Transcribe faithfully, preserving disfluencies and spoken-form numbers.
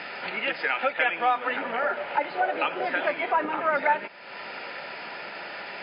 You just Listen, took that property from her. I just want to be I'm clear because if I'm under arrest...